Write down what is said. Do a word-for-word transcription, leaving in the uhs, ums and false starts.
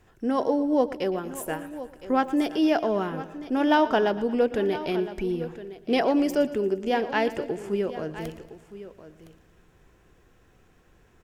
No owuok e wang' sa. Rwath ne iye owang', nolawo kalabuglo to ne en piyo. Ne omiso tung dhiang' ae to ofuyo odhi.